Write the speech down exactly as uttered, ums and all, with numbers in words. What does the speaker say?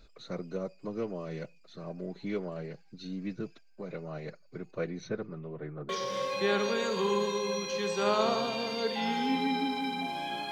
സർഗാത്മകമായ സാമൂഹികമായ ജീവിതപരമായ ഒരു പരിസരം എന്ന് പറയുന്നത്